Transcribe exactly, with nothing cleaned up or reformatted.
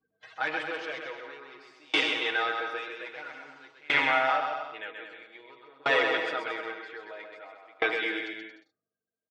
I just wish I could really see it, you know, because they, they kind of move the camera up, you know, because you look away when somebody rips your legs off because you